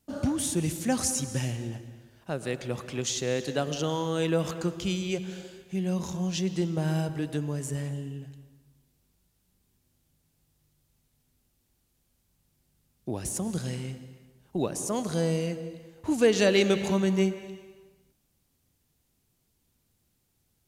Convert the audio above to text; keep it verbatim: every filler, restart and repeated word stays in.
poussent les fleurs si belles, avec leurs clochettes d'argent et leurs coquilles, et leurs rangées d'aimables demoiselles. Où à Cendré, où à Cendré, où vais-je aller me promener?